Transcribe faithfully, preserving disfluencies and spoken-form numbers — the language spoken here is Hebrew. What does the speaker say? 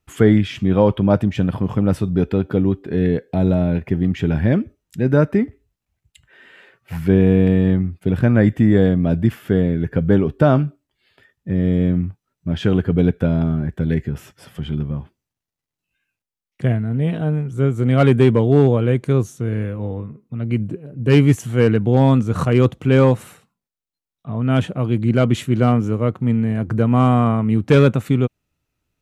גופי שמירה אוטומטיים שאנחנו יכולים לעשות ביותר קלות על ההרכבים שלהם, לדעתי. ו... ולכן הייתי מעדיף לקבל אותם, מאשר לקבל את, ה... את הלייקרס בסופו של דבר. כן, אני, אני, זה, זה נראה לי די ברור, הלייקרס, או נגיד דייביס ולברון, זה חיות פלייאוף, העונה הרגילה בשבילם זה רק מין הקדמה מיותרת אפילו,